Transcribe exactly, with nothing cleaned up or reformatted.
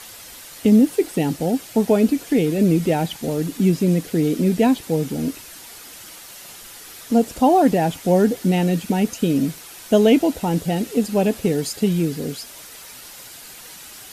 In this example, we're going to create a new dashboard using the Create New Dashboard link. Let's call our dashboard Manage My Team. The label content is what appears to users.